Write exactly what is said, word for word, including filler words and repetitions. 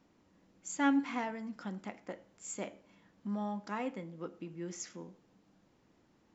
some parent contacted said more guidance would be useful